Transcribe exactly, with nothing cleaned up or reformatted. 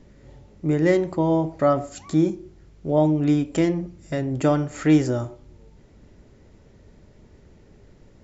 Milenko Prvacki Wong Lin Ken and John Fraser